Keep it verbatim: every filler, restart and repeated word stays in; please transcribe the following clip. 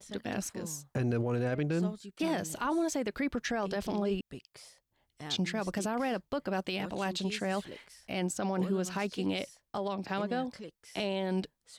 Damascus. And the one in Abingdon? Yes, I want to say the Creeper Trail definitely Appalachian Trail, because I read a book about the Appalachian Trail and someone who was hiking it a long time ago, and